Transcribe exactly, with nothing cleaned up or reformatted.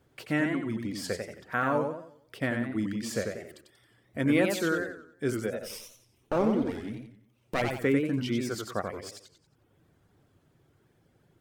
Can we be saved? How can we be saved? And the answer is this: only by faith in Jesus Christ.